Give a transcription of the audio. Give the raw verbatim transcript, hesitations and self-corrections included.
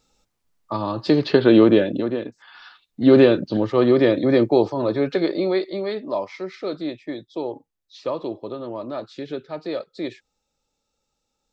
啊，这个确实有点有点有点怎么说，有点有点过分了。就是这个，因为因为老师设计去做小组活动的话，那其实他这样这